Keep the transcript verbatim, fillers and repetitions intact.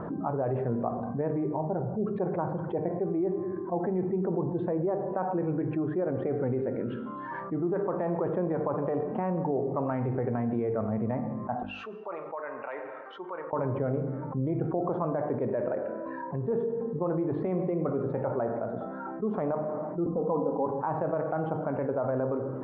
are the additional part, where we offer a booster classes, which effectively is, how can you think about this idea that little bit juicier and save twenty seconds. You do that for ten questions, your percentile can go from ninety-five to ninety-eight or ninety-nine. That's a super important drive, super important journey. You need to focus on that to get that right. And this is going to be the same thing but with a set of live classes. Do sign up, do check out the course. As ever, tons of content is available.